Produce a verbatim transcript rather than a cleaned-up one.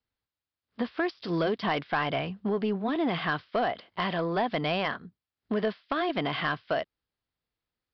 The first low tide Friday will be one and a half foot at eleven a m with a five and a half foot